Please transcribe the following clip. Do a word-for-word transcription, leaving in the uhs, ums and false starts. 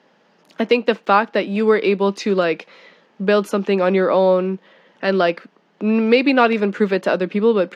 I think the fact that you were able to like build something on your own and like maybe not even prove it to other people, but